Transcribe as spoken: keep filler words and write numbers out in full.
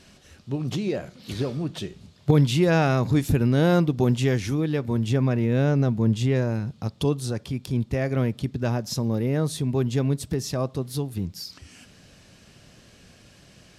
Bom dia, Zelmuth. Bom dia, Rui Fernando, bom dia, Júlia, bom dia, Mariana, bom dia a todos aqui que integram a equipe da Rádio São Lourenço e um bom dia muito especial a todos os ouvintes.